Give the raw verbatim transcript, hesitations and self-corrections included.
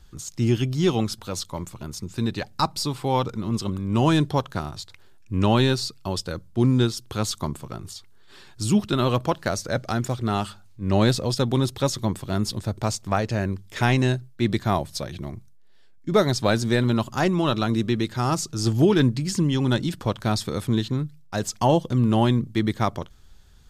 Die Regierungspressekonferenzen findet ihr ab sofort in unserem neuen Podcast Neues aus der Bundespressekonferenz. Sucht in eurer Podcast-App einfach nach Neues aus der Bundespressekonferenz und verpasst weiterhin keine B B K-Aufzeichnung. Übergangsweise werden wir noch einen Monat lang die B B Ks sowohl in diesem Jung und Naiv Podcast veröffentlichen, als auch im neuen B B K-Podcast.